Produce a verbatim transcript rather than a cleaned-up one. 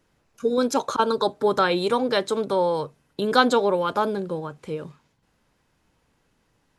좋은 척 하는 것보다 이런 게 좀 더 인간적으로 와닿는 것 같아요.